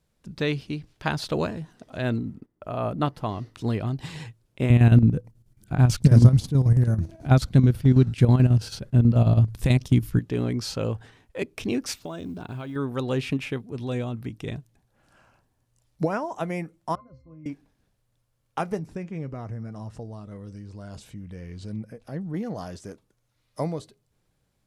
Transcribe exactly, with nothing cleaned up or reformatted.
the day he passed away, and uh, not Tom, Leon, and asked yes, him. Yes, I'm still here. Asked him if he would join us, and uh, thank you for doing so. Uh, can you explain how your relationship with Leon began? Well, I mean, honestly, I've been thinking about him an awful lot over these last few days, and I realized that almost